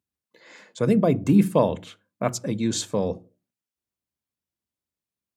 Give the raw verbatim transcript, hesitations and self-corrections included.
So I think by default, that's a useful